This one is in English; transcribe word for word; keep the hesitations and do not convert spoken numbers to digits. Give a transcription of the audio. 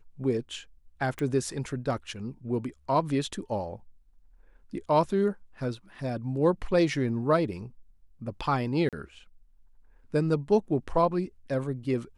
which, after this introduction, will be obvious to all, the author has had more pleasure in writing The Pioneers than the book will probably ever give